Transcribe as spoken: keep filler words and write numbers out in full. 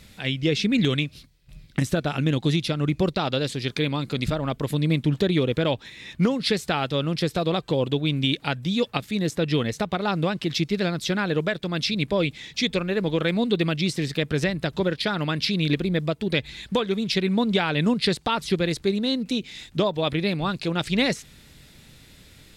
ai dieci milioni. È stata, almeno così ci hanno riportato, adesso cercheremo anche di fare un approfondimento ulteriore, però non c'è stato, non c'è stato l'accordo, quindi addio a fine stagione. Sta parlando anche il C T della Nazionale, Roberto Mancini, poi ci torneremo con Raimondo De Magistris che è presente a Coverciano. Mancini, le prime battute: voglio vincere il mondiale, non c'è spazio per esperimenti. Dopo apriremo anche una finestra